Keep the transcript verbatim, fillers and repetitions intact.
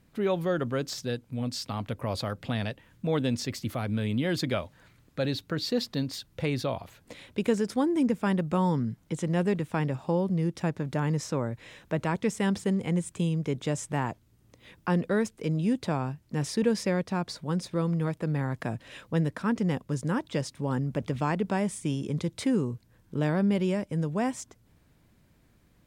real vertebrates that once stomped across our planet more than sixty-five million years ago. But his persistence pays off. Because it's one thing to find a bone. It's another to find a whole new type of dinosaur. But Doctor Sampson and his team did just that. Unearthed in Utah, Nasutoceratops once roamed North America when the continent was not just one, but divided by a sea into two, Laramidia in the west